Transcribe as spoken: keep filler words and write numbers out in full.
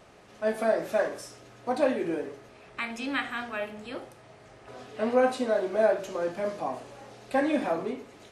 I'm fine, thanks. What are you doing? I'm doing my homework, and you? I'm writing an email to my pen pal. Can you help me?